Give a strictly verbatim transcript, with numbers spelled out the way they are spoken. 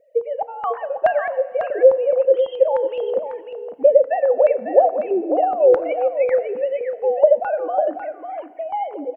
Because all I was understand to be able to show me in a better way of what we do. And you figure that you're using your phone about a month, a month, and